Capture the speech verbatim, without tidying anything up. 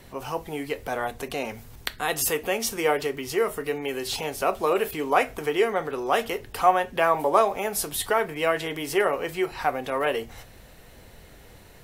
of helping you get better at the game. I had to say thanks to the R J B Zero for giving me this chance to upload. If you liked the video, remember to like it, comment down below, and subscribe to the R J B Zero if you haven't already.